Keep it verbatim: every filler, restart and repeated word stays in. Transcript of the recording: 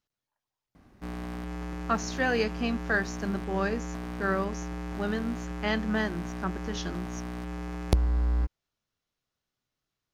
Australia came first in the boys', girls', women's and men's competitions.